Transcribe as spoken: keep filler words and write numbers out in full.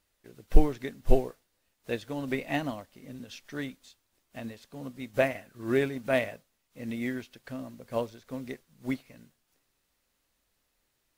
The poor is getting poorer. There's going to be anarchy in the streets, and it's going to be bad, really bad in the years to come because it's going to get weakened.